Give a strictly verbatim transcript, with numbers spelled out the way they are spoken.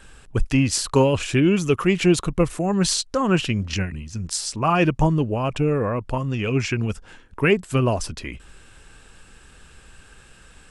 With these skull shoes, the creatures could perform astonishing journeys and slide upon the water or upon the ocean with great velocity.